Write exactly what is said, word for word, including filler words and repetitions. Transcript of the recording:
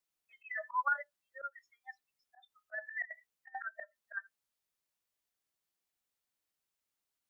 El videojuego ha recibido reseñas mixtas por parte de la crítica norteamericana.